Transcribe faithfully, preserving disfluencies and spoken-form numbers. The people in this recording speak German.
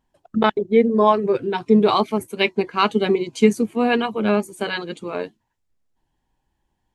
Aber jeden Morgen, be- nachdem du aufwachst, direkt eine Karte oder meditierst du vorher noch oder was ist da dein Ritual?